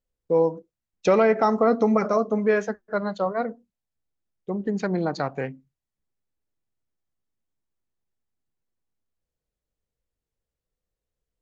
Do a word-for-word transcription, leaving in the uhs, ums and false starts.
तो चलो एक काम करो, तुम बताओ, तुम भी ऐसा करना चाहोगे यार? तुम किनसे मिलना चाहते हैं?